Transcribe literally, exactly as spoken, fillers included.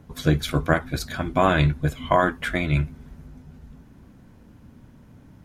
Snowflakes for breakfast combined with hard training.